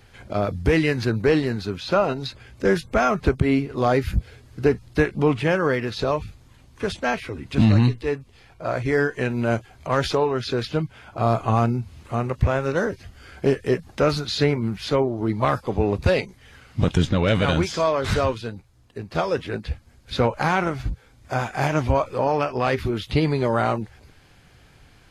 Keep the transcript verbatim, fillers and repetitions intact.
uh, billions and billions of suns, there's bound to be life that, that will generate itself just naturally, just mm-hmm. like it did uh, here in uh, our solar system uh, on, on the planet Earth. It, it doesn't seem so remarkable a thing. But there's no evidence. Now, we call ourselves in, intelligent, so out of, uh, out of all, all that life was teeming around